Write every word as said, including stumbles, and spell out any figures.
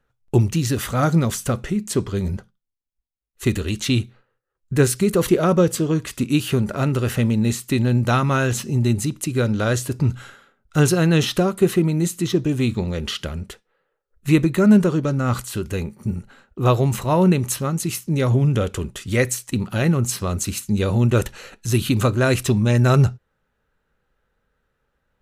um diese Fragen aufs Tapet zu bringen. Federici: Das geht auf die Arbeit zurück, die ich und andere Feministinnen damals in den siebzigern leisteten, als eine starke feministische Bewegung entstand. Wir begannen darüber nachzudenken, warum Frauen im zwanzigsten Jahrhundert und jetzt im einundzwanzigsten Jahrhundert sich im Vergleich zu Männern